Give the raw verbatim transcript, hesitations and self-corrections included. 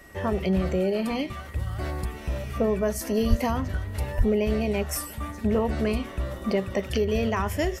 हम इन्हें दे रहे हैं। तो बस यही था, मिलेंगे नेक्स्ट ब्लॉग में, जब तक के लिए अल्लाह हाफ़िज़।